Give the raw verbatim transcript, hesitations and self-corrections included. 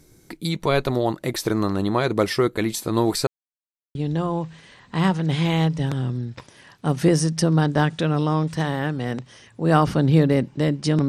И поэтому он экстренно нанимает большое количество новых сотрудников. You know, I haven't had um, a visit to my doctor in a long time, and we often hear that that gentleman